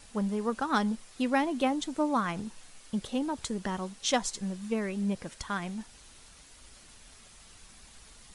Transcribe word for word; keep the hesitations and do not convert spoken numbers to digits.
When they were gone, he ran again to the lime, and came up to the battle just in the very nick of time.